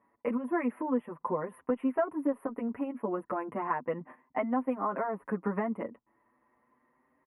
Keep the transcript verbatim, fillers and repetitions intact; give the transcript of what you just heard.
It was very foolish, of course, but she felt as if something painful was going to happen, and nothing on earth could prevent it.